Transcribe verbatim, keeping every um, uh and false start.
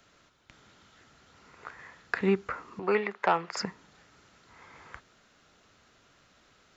клип были танцы